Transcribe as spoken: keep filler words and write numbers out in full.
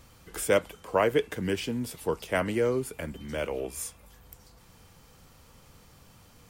Accept private commissions for cameos and medals.